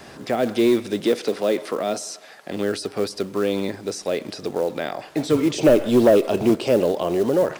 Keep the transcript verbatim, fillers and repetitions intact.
God gave the gift of light for us, and we're supposed to bring this light into the world now. And so each night you light a new candle on your menorah.